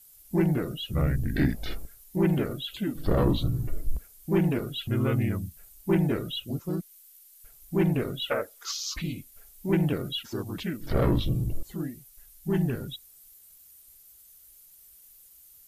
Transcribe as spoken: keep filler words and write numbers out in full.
Windows ninety-eight, Windows two thousand, Windows Millennium, Windows Wither, Windows X P, Windows Server two thousand three, Windows